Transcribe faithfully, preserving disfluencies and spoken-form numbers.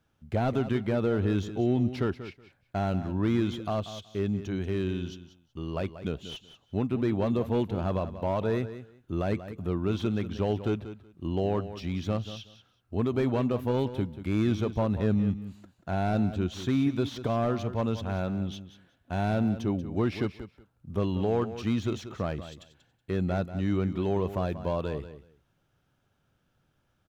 gather together his own church, and raise us into his likeness. Won't it be wonderful to have a body like the risen, exalted Lord Jesus? Won't it be wonderful to gaze upon him and to see the scars upon his hands and to worship the Lord Jesus Christ in that new and glorified body?